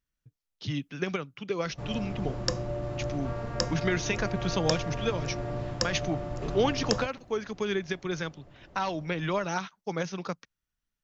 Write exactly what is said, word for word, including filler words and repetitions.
Que, lembrando, tudo eu acho tudo muito bom. Tipo, os primeiros cem capítulos são ótimos, tudo é ótimo. Mas, tipo, onde qualquer outra coisa que eu poderia dizer, por exemplo, ah, o melhor arco começa no capítulo